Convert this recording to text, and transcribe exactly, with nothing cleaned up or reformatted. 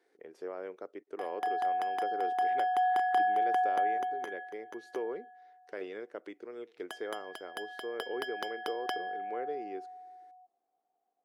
él se va de un capítulo a otro, o sea, uno nunca se lo espera. Yo me la estaba viendo y mira que justo hoy caí en el capítulo en el que él se va, o sea, justo hoy de un momento a otro, él muere y es